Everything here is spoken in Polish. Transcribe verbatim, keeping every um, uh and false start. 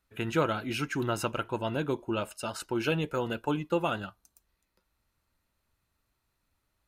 kędziora i rzucił na zabrakowanego kulawca spojrzenie pełne politowania.